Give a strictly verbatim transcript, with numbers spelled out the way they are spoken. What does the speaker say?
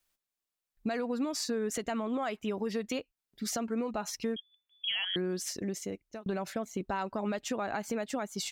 Malheureusement, ce, cet amendement a été rejeté, tout simplement parce que le, le secteur de l'influence n'est pas encore mature, assez mature, assez